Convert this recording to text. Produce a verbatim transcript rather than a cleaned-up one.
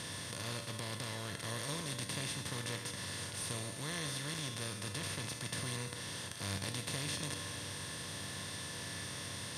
uh, about our, our own education project. So where is really the, the difference between uh, education